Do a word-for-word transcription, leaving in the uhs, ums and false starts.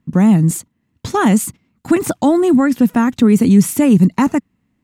brands. Plus, Quince only works with factories that use safe and ethical